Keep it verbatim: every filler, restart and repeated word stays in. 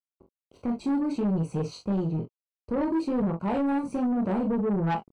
北中部州に接している東部州の海岸線の大部分は